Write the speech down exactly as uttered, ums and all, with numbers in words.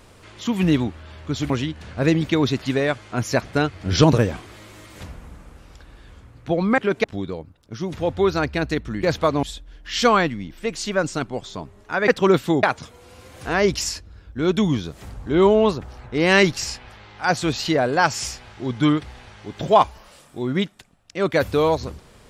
Souvenez-vous que ce J avait mis K O cet hiver un certain Jandréa. Pour mettre le poudre, je vous propose un quintet plus. Gaspardanus, champ induit, flexi vingt-cinq pour cent. Avec le faux quatre, un X, le douze, le onze et un X. Associé à l'As, au deux, au trois, au huit et au quatorze.